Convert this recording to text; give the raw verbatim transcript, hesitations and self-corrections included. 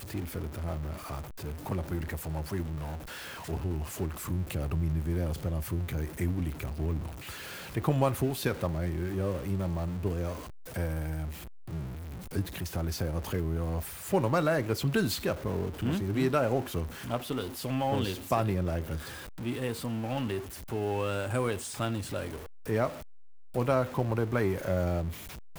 tillfället det här med att kolla på olika formationer och hur folk funkar, de individuella spelarna funkar i olika roller. Det kommer man fortsätta med att göra innan man börjar eh, utkristallisera, tror jag, från de här lägret som du ska på. Mm. Vi är där också. Absolut, som vanligt. Spanien-lägret. Vi är som vanligt på H F:s träningsläger. Ja, och där kommer det bli eh,